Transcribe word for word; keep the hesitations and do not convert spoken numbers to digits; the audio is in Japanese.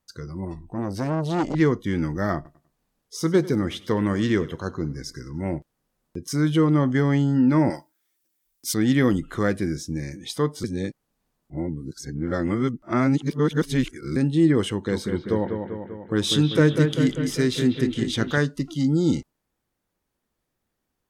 ですけども、この全人医療というのが、すべての人の医療と書くんですけども、通常の病院のその医療に加えてですね、一つですね、全人医療を紹介すると、これ身体的、精神的、社会的に